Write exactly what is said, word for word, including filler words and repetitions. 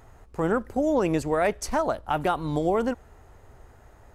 Printer pooling is where I tell it I've got more than